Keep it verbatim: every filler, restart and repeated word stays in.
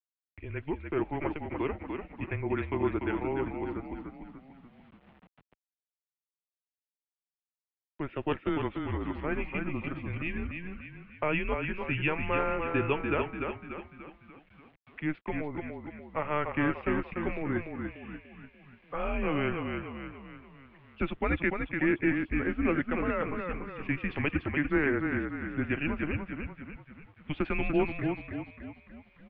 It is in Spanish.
en Xbox, pero juego más en computadora. Y tengo varios juegos de terror y cosas. Pues aparte de los juegos de los Silent Hill, de los Resident Evil, hay uno que se llama The Long Dark, que es como de... Ajá, que es así como de... Ay, a ver, a ver... Se supone que es de las de cámara... Sí, sí, isométrica, que es de... Desde arriba, ¿se ve? Tú estás en un bosque